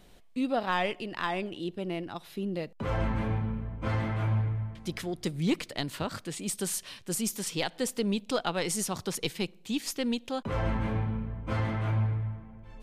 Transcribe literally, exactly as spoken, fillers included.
überall in allen Ebenen auch findet. Die Quote wirkt einfach, das ist das, das ist das härteste Mittel, aber es ist auch das effektivste Mittel.